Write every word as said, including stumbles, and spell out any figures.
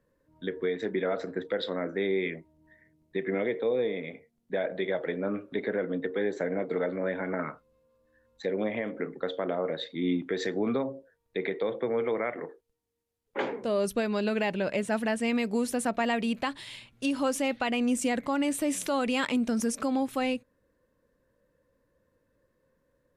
le puede servir a bastantes personas de, de primero que todo, de, de, de que aprendan de que realmente pues estar en las drogas no deja nada. Ser un ejemplo, en pocas palabras. Y pues segundo, de que todos podemos lograrlo. Todos podemos lograrlo. Esa frase me gusta, esa palabrita. Y José, para iniciar con esta historia, entonces, ¿cómo fue